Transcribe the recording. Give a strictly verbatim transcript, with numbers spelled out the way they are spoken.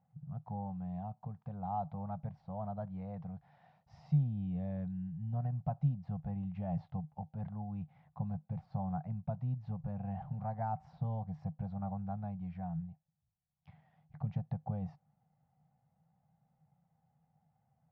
Ma come? Ha accoltellato una persona da dietro. Sì, ehm, non empatizzo per il gesto o per lui come persona, empatizzo per un ragazzo che si è preso una condanna di dieci anni. Il concetto è questo.